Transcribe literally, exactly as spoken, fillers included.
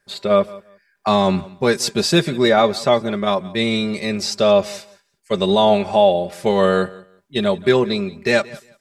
stuff. Um, but specifically, I was talking about being in stuff for the long haul, for, you know, building depth